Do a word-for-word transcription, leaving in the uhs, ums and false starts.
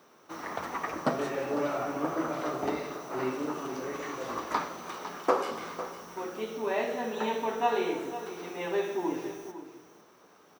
Porque tu és a minha fortaleza e meu refúgio.